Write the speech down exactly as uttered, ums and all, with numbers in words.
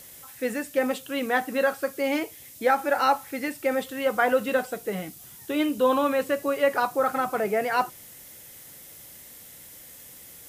Physics, chemistry, math भी रख सकते हैं, या फिर आप फिजिक्स, केमिस्ट्री या बायोलॉजी रख सकते हैं। तो इन दोनों में से कोई एक आपको रखना पड़ेगा, यानी आप